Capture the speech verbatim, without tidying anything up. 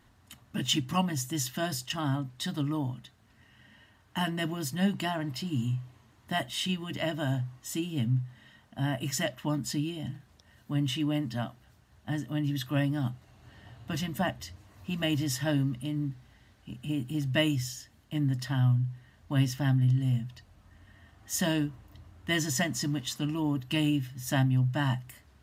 But she promised this first child to the Lord, and there was no guarantee that she would ever see him uh, except once a year when she went up, as when he was growing up. But in fact, he made his home in his base in the town where his family lived. So there's a sense in which the Lord gave Samuel back